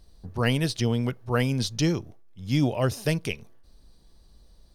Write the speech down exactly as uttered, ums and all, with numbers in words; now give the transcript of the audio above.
Brain is doing what brains do. You are thinking.